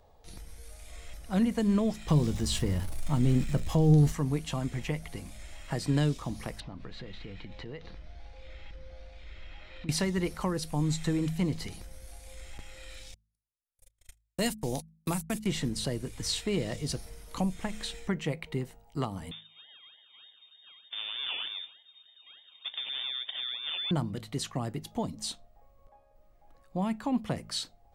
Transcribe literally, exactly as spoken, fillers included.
Only the north pole of the sphere, I mean the pole from which I'm projecting, has no complex number associated to it. We say that it corresponds to infinity. Therefore, mathematicians say that the sphere is a complex projective line, number to describe its points. Why complex?